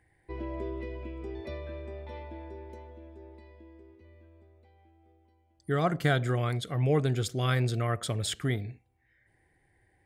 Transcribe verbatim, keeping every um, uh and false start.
Your AutoCAD drawings are more than just lines and arcs on a screen.